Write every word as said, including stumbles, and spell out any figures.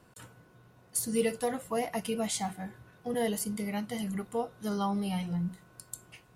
Su director fue Akiva Schaffer, uno de los integrantes del grupo The Lonely Island.